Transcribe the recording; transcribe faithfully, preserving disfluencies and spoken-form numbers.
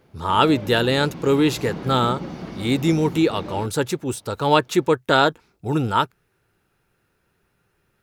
म्हाविद्यालयांत प्रवेश घेतना एदीं मोटीं अकावंटन्सीचीं पुस्तकां वाचचीं पडटात म्हूण नाका